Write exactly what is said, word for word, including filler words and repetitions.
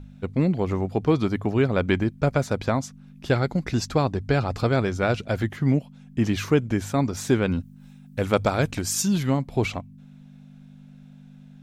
répondre, je vous propose de découvrir la B D Papa Sapiens, qui raconte l'histoire des pères à travers les âges avec humour et les chouettes dessins de Sévanie. Elle va paraître le six juin prochain.